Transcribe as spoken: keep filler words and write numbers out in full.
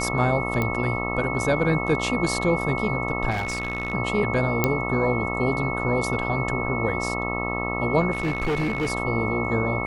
smiled faintly, but it was evident that she was still thinking of the past, when she had been a little girl with golden curls that hung to her waist. A wonderfully pretty, wistful little girl,